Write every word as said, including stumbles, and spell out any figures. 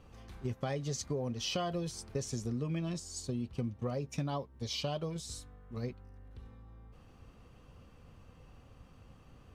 If I just go on the shadows, this is the luminous, so you can brighten out the shadows, right?